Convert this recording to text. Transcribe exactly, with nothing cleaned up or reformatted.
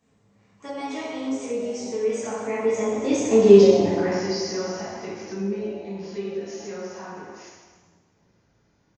The measure aims to reduce the risk of representatives engaging in aggressive sales tactics to manipulate inflated sales targets.